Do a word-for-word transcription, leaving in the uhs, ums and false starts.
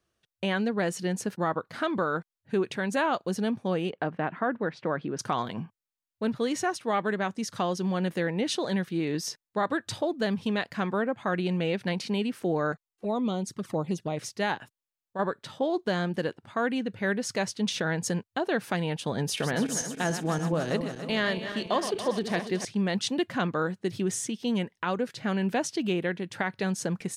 and the residence of Robert Cumber, who it turns out was an employee of that hardware store he was calling. When police asked Robert about these calls in one of their initial interviews, Robert told them he met Cumber at a party in May of nineteen eighty-four, four months before his wife's death. Robert told them that at the party, the pair discussed insurance and other financial instruments, as one would, and he also told detectives he mentioned to Cumber that he was seeking an out-of-town investigator to track down some